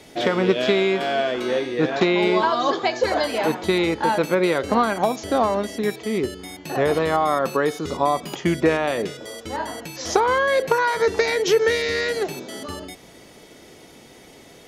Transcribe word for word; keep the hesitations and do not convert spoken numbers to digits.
Show me the teeth. Yeah, yeah, yeah. The teeth. Oh, just a picture or video? The teeth. It's um, a video. Come on, hold still. I want to see your teeth. There they are. Braces off today. Yeah. Sorry, Private Benjamin.